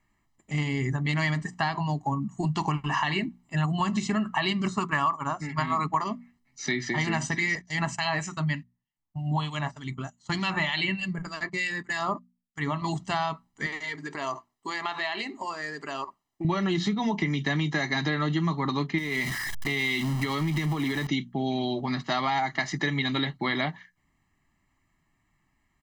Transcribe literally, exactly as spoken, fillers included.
Eh, también obviamente estaba como con, junto con las Alien. En algún momento hicieron Alien versus Depredador, ¿verdad? Si mal no Ujú. recuerdo. Sí, sí, Hay una sí. serie, hay una saga de eso también. Muy buena esta película. Soy más de Alien en verdad que de Depredador, pero igual me gusta eh, Depredador. ¿Tú eres más de Alien o de Depredador? Bueno, yo soy como que mitad, mitad. Acá entre nos, yo me acuerdo que eh, yo en mi tiempo libre, tipo, cuando estaba casi terminando la escuela,